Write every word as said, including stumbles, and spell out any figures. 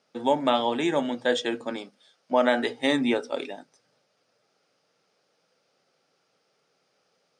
سوم مقاله‌ای را منتشر کنیم مانند هند یا تایلند.